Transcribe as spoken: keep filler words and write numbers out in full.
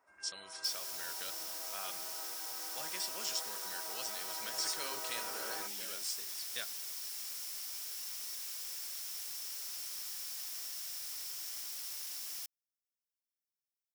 some of South America. Um, well, I guess it was just North America, wasn't it? It was Mexico, Mexico Canada, and the U S States. Yeah.